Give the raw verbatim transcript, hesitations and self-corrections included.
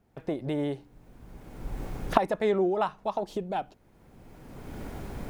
ปกติดีใครจะไปรู้ล่ะว่าเขาคิดแบบ